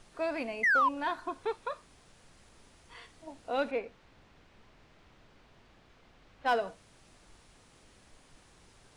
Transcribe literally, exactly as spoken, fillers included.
कोई भी नहीं, तुम ना ओके चलो